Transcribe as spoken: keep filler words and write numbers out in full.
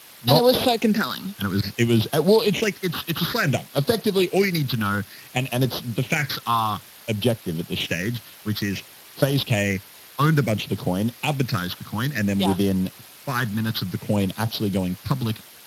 And it was so compelling. And it was, it was, well, it's like, it's it's a slam dunk. Effectively, all you need to know, and, and it's the facts are objective at this stage, which is FaZe K owned a bunch of the coin, advertised the coin, and then yeah. within five minutes of the coin actually going public